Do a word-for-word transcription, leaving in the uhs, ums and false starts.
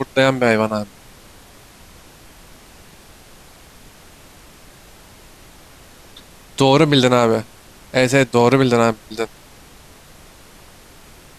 Kurtlayan bir hayvan abi. Doğru bildin abi. Evet evet doğru bildin abi bildin.